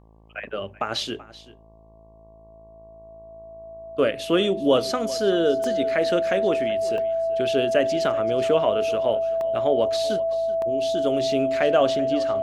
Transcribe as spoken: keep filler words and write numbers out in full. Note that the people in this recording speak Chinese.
来的巴士。对，所以我上次自己开车开过去一次，就是在机场还没有修好的时候，然后我是从市中心开到新机场